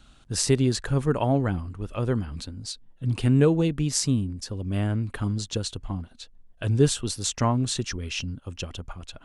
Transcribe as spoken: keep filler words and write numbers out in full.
The city is covered all round with other mountains, and can no way be seen till a man comes just upon it. And this was the strong situation of Jotapata.